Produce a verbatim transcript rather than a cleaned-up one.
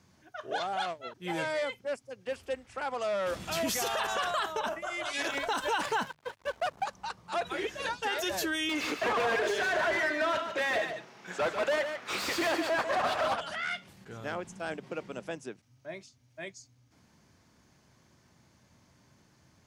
Wow. You... I am just a distant traveler. Oh, God. Are you not That's dead? a tree. Shut how you're not dead. Suck my dick. Now it's time to put up an offensive. Thanks. Thanks.